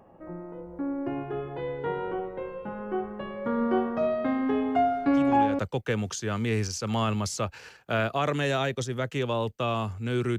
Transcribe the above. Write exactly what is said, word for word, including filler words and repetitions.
Kivuliaita kokemuksia miehisessä maailmassa. Ää, armeija aikosi väkivaltaa, nöyryyttä.